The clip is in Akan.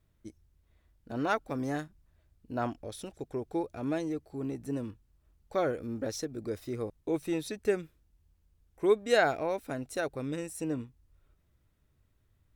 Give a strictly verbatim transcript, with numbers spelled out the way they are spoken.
Nana Akua nam Ɔson Kokoroko amanyɔkuo no dzina mu kɔr mbarahyɛbaguafie hɔ. Ofi nsutem, kurow bi a ɔwɔ Mfanti Akwamansin mu.